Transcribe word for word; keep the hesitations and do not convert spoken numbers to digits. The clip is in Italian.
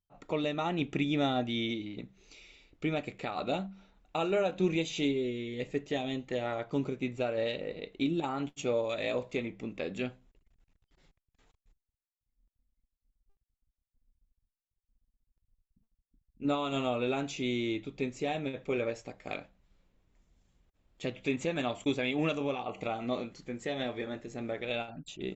con le mani prima di, prima che cada, allora tu riesci effettivamente a concretizzare il lancio e ottieni il punteggio. No, no, no, le lanci tutte insieme e poi le vai a staccare. Cioè, tutte insieme no, scusami, una dopo l'altra. No, tutte insieme ovviamente sembra che le lanci.